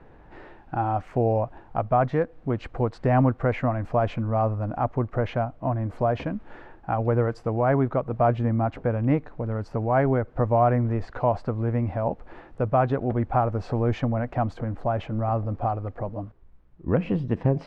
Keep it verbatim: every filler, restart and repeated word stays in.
uh, for a budget which puts downward pressure on inflation rather than upward pressure on inflation. Uh, whether it's the way we've got the budget in much better nick, whether it's the way we're providing this cost of living help, the budget will be part of the solution when it comes to inflation rather than part of the problem. Russia's defense